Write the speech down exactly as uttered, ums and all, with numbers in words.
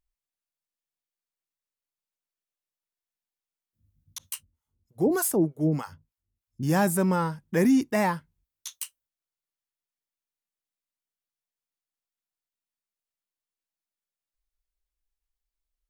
Goma sau goma ya zama ɗari ɗaya.